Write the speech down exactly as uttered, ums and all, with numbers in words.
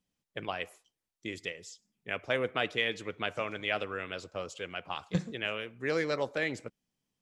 in life these days. You know, play with my kids with my phone in the other room as opposed to in my pocket. You know, really little things, but